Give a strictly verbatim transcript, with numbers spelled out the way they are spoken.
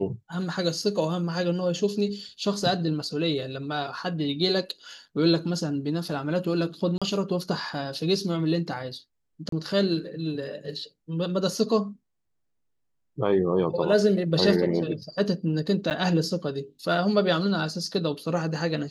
اهم حاجه الثقه، واهم حاجه ان هو يشوفني شخص قد المسؤوليه. لما حد يجي لك ويقول لك مثلا بناء في العمليات ويقول لك خد مشرط وافتح في جسمي واعمل اللي انت عايزه، انت متخيل ال- مدى الثقه؟ ايوه ايوه هو طبعا. لازم يبقى حاجه شايفك جميله في جدا. في حته انك انت اهل الثقه دي، فهم بيعاملونا على اساس كده، وبصراحه دي حاجه انا